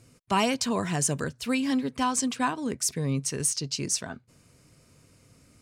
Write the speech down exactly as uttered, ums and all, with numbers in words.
Viator has over three hundred thousand travel experiences to choose from.